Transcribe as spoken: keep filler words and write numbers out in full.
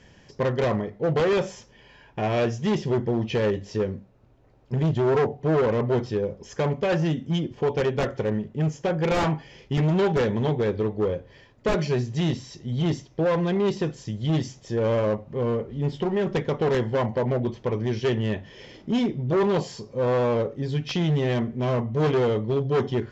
с программой о бэ эс. Здесь вы получаете видеоурок по работе с Camtasia и фоторедакторами Instagram и многое-многое другое. Также здесь есть план на месяц, есть э, э, инструменты, которые вам помогут в продвижении, и бонус э, изучения э, более глубоких